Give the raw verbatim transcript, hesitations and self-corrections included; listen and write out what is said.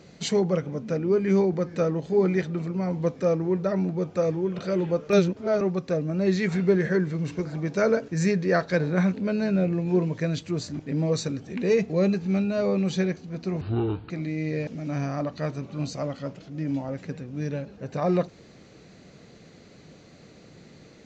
شو برك بطل، واللي هو بطل وخوه اللي يخدم في المعمل بطل وولد عمه بطل وولد خاله بطل غيره بطل. ما يجي في بالي حل في مشكلة البطالة يزيد يعقد. نحن نتمنى ان الامور ما كانش توصل لما وصلت اليه، ونتمنى انه شركة بتروف اللي معناها علاقاتها بتونس علاقات قديمة وعلاقات كبيرة تتعلق